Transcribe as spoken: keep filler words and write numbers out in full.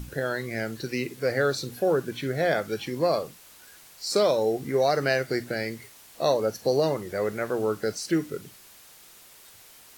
comparing him to the, the Harrison Ford that you have, that you love. So, you automatically think, oh, that's baloney, that would never work, that's stupid.